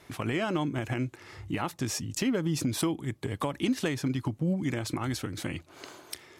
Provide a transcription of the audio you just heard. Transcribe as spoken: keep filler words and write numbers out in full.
fra læreren om, at han i aftes i T V-avisen så et godt indslag, som de kunne bruge i deres markedsføringsfag.